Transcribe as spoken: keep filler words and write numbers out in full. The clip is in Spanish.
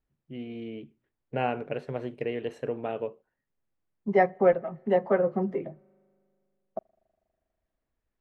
y nada, me parece más increíble ser un mago. De acuerdo, de acuerdo contigo.